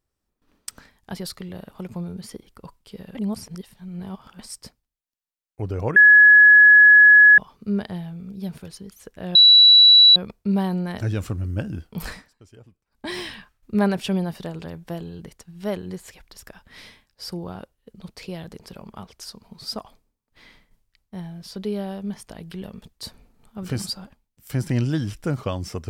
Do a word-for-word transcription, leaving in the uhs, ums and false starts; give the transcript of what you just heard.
att jag skulle hålla på med musik och ingångsliven ja, röst. Och det har du? Ja, m- äh, jämförelsevis. Äh, men... Jag jämför med mig, speciellt. Men eftersom mina föräldrar är väldigt, väldigt skeptiska så noterade inte de allt som hon sa. Äh, så det mesta är glömt av finns, det hon sa här. Finns det en liten chans att